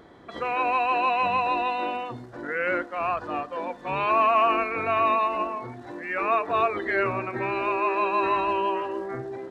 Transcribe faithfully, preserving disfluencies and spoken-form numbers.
Se kasado kalla ja valke on maa.